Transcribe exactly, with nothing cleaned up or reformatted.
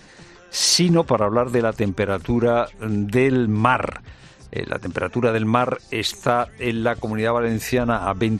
sino para hablar de la temperatura del mar. Eh, la temperatura del mar está en la Comunidad Valenciana a veinte